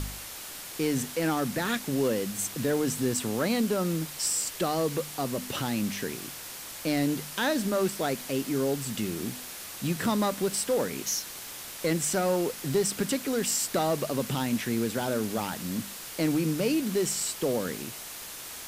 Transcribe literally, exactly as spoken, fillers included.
is in our backwoods, there was this random stub of a pine tree. And as most like eight-year-olds do, you come up with stories. And so this particular stub of a pine tree was rather rotten, and we made this story.